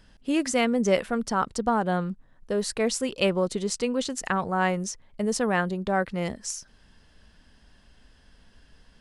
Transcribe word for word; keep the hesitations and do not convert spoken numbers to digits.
He examined it from top to bottom, though scarcely able to distinguish its outlines in the surrounding darkness.